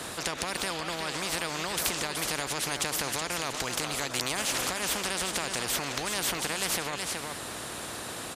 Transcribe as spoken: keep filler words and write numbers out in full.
altă parte, o nouă admitere, un nou stil de admitere a fost în această vară la Politehnica din Iași. Care sunt rezultatele? Sunt bune, sunt rele, se va...